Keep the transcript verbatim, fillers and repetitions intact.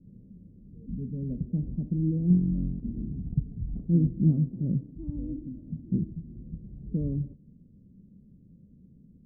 There's all that stuff happening there. Hey, no, hello. Hey. So.